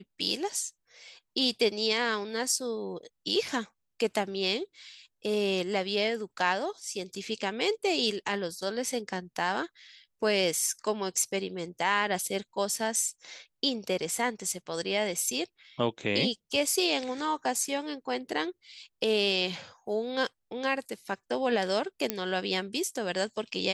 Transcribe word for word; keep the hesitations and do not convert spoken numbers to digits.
pilas y tenía una su hija que también eh, la había educado científicamente y a los dos les encantaba pues como experimentar, hacer cosas interesantes, se podría decir. Ok. Y que sí, en una ocasión encuentran eh, un, un artefacto volador que no lo habían visto, ¿verdad? Porque ya